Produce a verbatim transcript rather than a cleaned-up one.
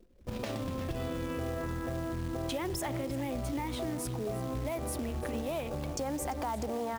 GEMS Academia International School. Let's make create. GEMS Academia